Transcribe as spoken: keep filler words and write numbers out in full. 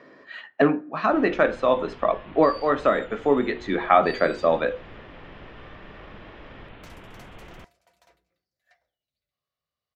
And how do they try to solve this problem? Or, or sorry, before we get to how they try to solve it,